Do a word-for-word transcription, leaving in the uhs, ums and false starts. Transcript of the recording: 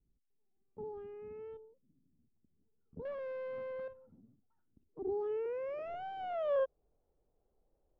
Rian, Rian,